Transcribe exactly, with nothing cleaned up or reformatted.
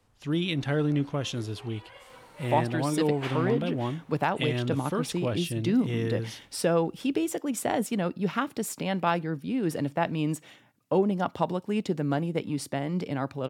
Three entirely new questions this week. And fosters civic courage, one one. Without which and democracy is doomed. Is, so he basically says, you know, you have to stand by your views. And if that means owning up publicly to the money that you spend in our political